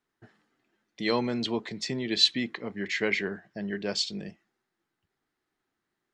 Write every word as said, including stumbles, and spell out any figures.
The omens will continue to speak of your treasure and your destiny.